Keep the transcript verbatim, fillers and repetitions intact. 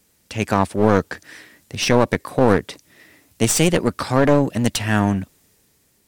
take off work. They show up at court. They say that Ricardo and the town